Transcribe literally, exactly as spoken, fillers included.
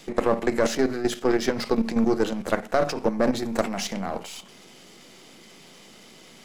i per l'aplicació de disposicions contingudes en tractats o convenis internacionals.